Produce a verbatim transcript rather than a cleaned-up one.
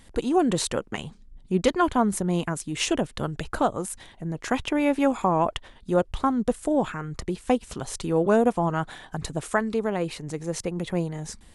But you understood me. You did not answer me as you should have done because, in the treachery of your heart, you had planned beforehand to be faithless to your word of honour and to the friendly relations existing between us.